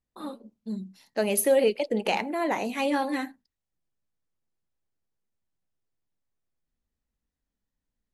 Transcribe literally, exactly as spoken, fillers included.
Ờ, ừ. Còn ngày xưa thì cái tình cảm đó lại hay hơn ha.